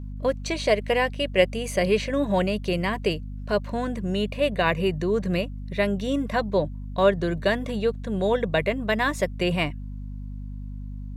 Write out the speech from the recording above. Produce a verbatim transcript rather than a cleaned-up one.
उच्च शर्करा के प्रति सहिष्णु होने के नाते फफूंद मीठे गाढ़े दूध में रंगीन धब्बों और दुर्गंध युक्त मोल्ड बटन बना सकते हैं।